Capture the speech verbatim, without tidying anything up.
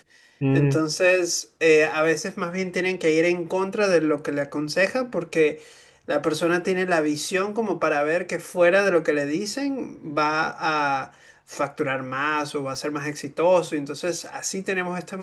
Mm, Entonces, eh, a veces más bien tienen que ir en contra de lo que le aconseja porque la persona tiene la visión como para ver que fuera de lo que le dicen va a facturar más o va a ser más exitoso. Y entonces, así tenemos esta